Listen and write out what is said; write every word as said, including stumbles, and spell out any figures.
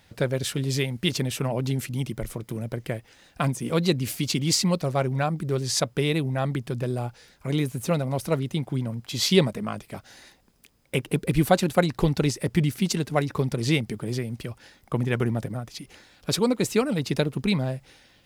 attraverso gli esempi, e ce ne sono oggi infiniti per fortuna, perché anzi oggi è difficilissimo trovare un ambito del sapere, un ambito della realizzazione della nostra vita in cui non ci sia matematica. È, è, è più facile trovare il contro, è più difficile trovare il controesempio che l'esempio, come direbbero i matematici. La seconda questione, l'hai citato tu prima, è